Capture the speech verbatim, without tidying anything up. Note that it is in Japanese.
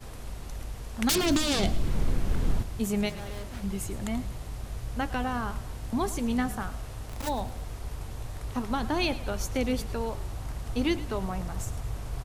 なのでいじめられたんですよね。だからもし皆さんも多分まあダイエットしてる人いると思います。